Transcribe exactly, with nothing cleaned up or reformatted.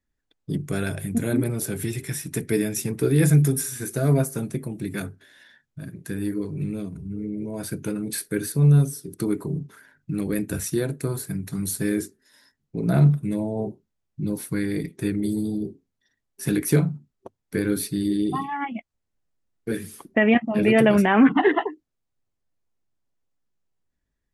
Y para entrar al Ujú. menos a física sí te pedían ciento diez, entonces estaba bastante complicado. Eh, Te digo, no, no aceptaron muchas personas, tuve como noventa aciertos, entonces UNAM no, no fue de mi selección, pero sí, Ah, ya. pues, Te había es lo confundido que la pasa. UNAM.